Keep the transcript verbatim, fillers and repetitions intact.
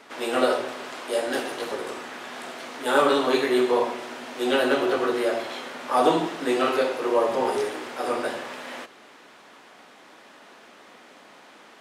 നിങ്ങൾ എന്നെ കുറ്റപ്പെടുത്തും. ഞാൻ ഇവിടെ നിന്ന് പോയി കഴിയുമ്പോൾ നിങ്ങൾ എന്നെ കുറ്റപ്പെടുത്തിയാൽ അതും നിങ്ങൾക്ക് ഒരു കുഴപ്പമായി വരും. അതുകൊണ്ട്